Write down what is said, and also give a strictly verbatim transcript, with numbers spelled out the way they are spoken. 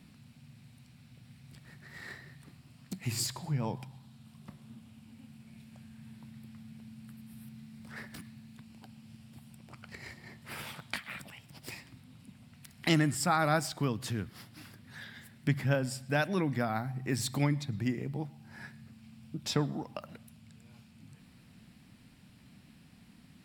He squealed. And inside, I squealed too, because that little guy is going to be able to run.